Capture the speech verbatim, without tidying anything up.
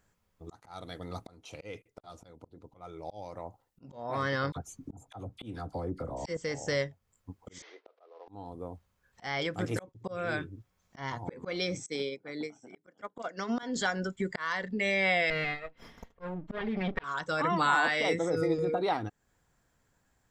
la carne con la pancetta, sai, un po' tipo con l'alloro. È anche Buona. una, una scaloppina poi, però Sì, un sì, po', sì. un po' lievitata a loro modo. Eh, io Anche i purtroppo, funghi. eh, que- No, quelli sì, quelli sì. Purtroppo non mangiando più carne, è un po' limitato ah, ok, ormai cosa sei su... vegetariana?